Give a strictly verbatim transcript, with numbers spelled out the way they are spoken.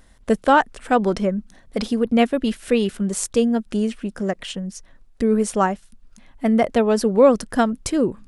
The thought troubled him that he would never be free from the sting of these recollections through his life, and that there was a world to come too.